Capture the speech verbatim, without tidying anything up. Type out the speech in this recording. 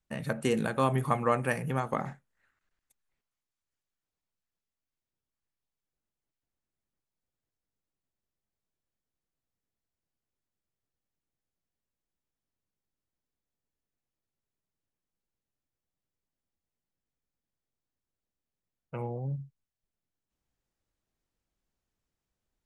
อย่างชัดเจนแล้วก็มีความร้อนแรงที่มากกว่าโอ้